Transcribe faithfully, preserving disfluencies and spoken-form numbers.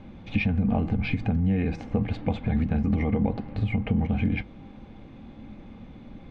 wciśniętym Altem, Shiftem nie jest to dobry sposób, jak widać, to dużo roboty. Zresztą tu można się gdzieś